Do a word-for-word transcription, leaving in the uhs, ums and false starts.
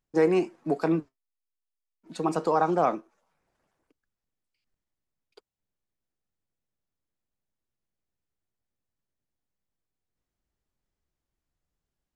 ini bukan cuma satu orang doang.